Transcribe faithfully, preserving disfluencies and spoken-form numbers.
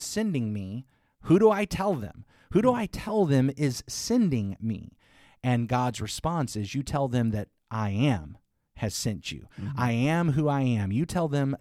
sending me, who do I tell them? Who do I tell them is sending me? And God's response is, you tell them that I am has sent you. Mm-hmm. I am who I am. You tell them